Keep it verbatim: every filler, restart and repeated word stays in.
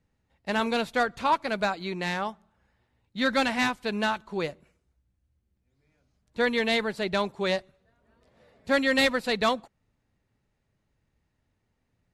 and I'm going to start talking about you now, you're going to have to not quit. Turn to your neighbor and say, don't quit. Turn to your neighbor and say, don't quit.